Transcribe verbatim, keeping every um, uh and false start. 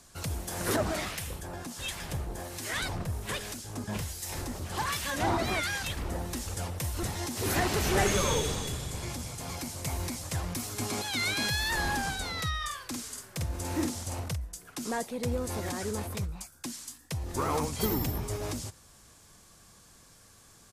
負ける要素がありませんね。ラウンドツー。